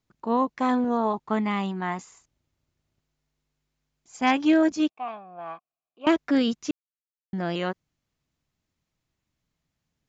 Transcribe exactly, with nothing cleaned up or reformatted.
交換を行います。作業時間は約いちじかんの予定。